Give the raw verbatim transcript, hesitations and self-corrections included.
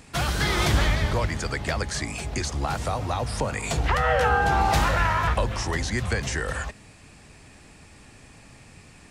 Guardians of the Galaxy is laugh out loud funny. Hello! A crazy adventure.